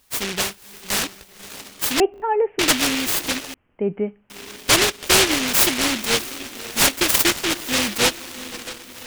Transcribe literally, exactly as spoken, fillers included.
Ne tarlasında büyümüşsün, dedi. Onun en iyisi buydu. Nefessiz mutluydu.